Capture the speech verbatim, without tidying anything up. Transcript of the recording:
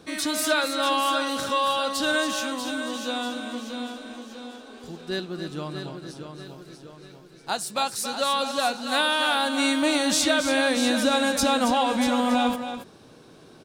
چه سلای خاطرشون بودم. خوب دل بده جان ما. از بخت صدا زد نه نیمه شب یه زن تنها بیرون رفت.